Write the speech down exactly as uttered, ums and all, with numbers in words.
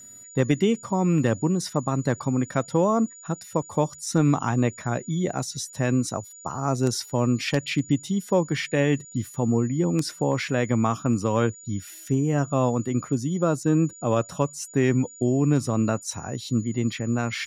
Der B D C O M, der Bundesverband der Kommunikatoren, hat vor kurzem eine K I-Assistenz auf Basis von ChatGPT vorgestellt, die Formulierungsvorschläge machen soll, die fairer und inklusiver sind, aber trotzdem ohne Sonderzeichen wie den Gender